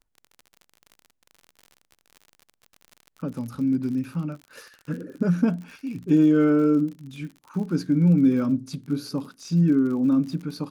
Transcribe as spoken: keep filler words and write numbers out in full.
Ah, tu es en train de me donner faim là. Et heu, du coup, parce que nous, on est un petit peu sortis, heu, on a un petit peu sorti